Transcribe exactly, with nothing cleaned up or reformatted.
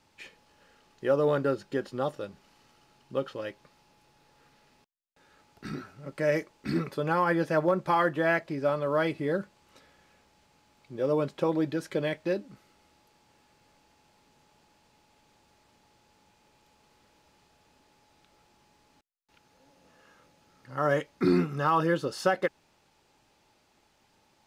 The other one does gets nothing. Looks like. Okay, so now I just have one power jack. He's on the right here. The other one's totally disconnected. Alright, now here's a second.